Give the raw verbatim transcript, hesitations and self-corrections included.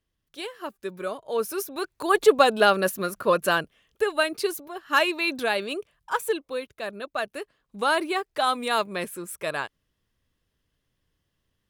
کینٛہہ ہفتہٕ برٛونٛہہ اوسس بہٕ کوچہِ بدلاونس منٛز کھوژان تہٕ وۄنۍ چھس بہٕ ہائی وے ڈرائیونگ اصل پٲٹھۍ کرنہٕ پتہٕ واریاہ کامیاب محسوس کران۔